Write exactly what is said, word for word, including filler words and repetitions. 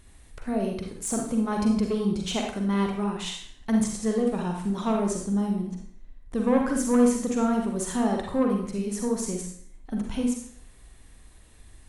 prayed that something might intervene to check the mad rush and to deliver her from the horrors of the moment. The raucous voice of the driver was heard calling to his horses, and the pace